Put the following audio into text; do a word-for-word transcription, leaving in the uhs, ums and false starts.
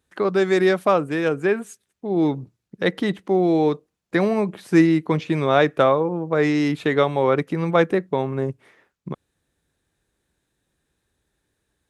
que eu deveria fazer. Às vezes, tipo, é que, tipo, tem um que se continuar e tal, vai chegar uma hora que não vai ter como, né?